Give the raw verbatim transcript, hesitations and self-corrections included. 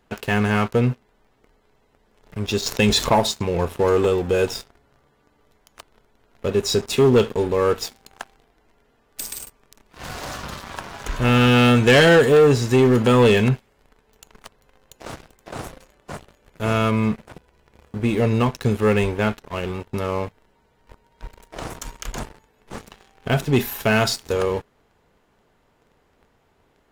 That can happen. And just things cost more for a little bit. But it's a tulip alert. And there is the rebellion. Um, we are not converting that island, no. I have to be fast though.